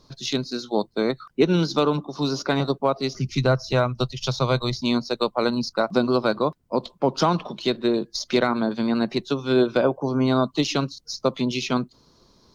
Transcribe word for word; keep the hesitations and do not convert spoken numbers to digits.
tysięcy złotych. Jednym z warunków uzyskania dopłaty jest likwidacja dotychczasowego istniejącego paleniska węglowego. Od początku, kiedy wspieramy wymianę pieców, w E Ł Ku wymieniono tysiąc sto pięćdziesiąt